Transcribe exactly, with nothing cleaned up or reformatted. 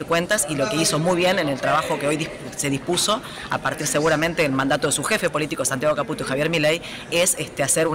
cuentas y lo que hizo muy bien en el trabajo que hoy se dispuso, a partir seguramente del mandato de su jefe político Santiago Caputo y Javier Milei, es este, hacer